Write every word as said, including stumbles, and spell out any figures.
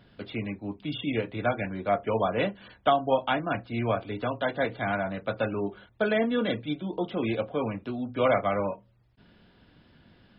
အခြေအနေကိုသိရှိတဲ့ဒေသခံတွေကပြောပါတယ်။တောင်ပေါ်အိုင်းမကျေးရွာလေကြောင်းတိုက်ခိုက်ခံရတာနဲ့ပတ်သက်လို့ပုလဲမြို့နယ်ပြည်သူ့အုပ်ချုပ်ရေးအဖွဲ့ဝင်တဦးပြောတာကတော့